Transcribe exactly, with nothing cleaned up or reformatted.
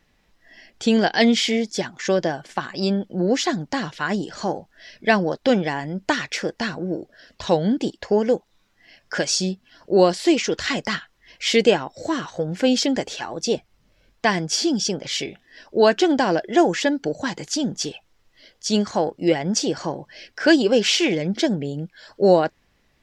听了恩师讲说的法音无上大法以后，让我顿然大彻大悟，同底脱落。可惜我岁数太大，失掉化虹飞升的条件，但庆幸的是，我证到了肉身不坏的境界。今后圆寂后，可以为世人证明我